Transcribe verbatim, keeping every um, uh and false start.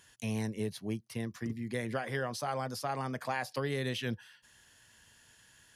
and it's week ten preview games right here on Sideline to Sideline, the Class three edition.